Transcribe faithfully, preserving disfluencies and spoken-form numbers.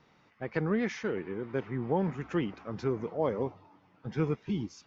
I can reassure you that we won't retreat until the oil, until the peace